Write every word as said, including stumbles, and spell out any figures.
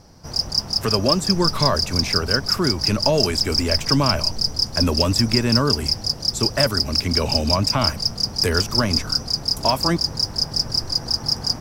For the ones who work hard to ensure their crew can always go the extra mile, and the ones who get in early so everyone can go home on time, there's Grainger, offering...